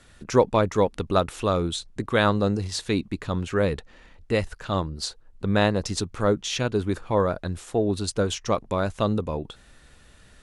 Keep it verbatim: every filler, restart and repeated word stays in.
Drop by drop the blood flows, the ground under his feet becomes red. Death comes. The man at his approach shudders with horror and falls as though struck by a thunderbolt.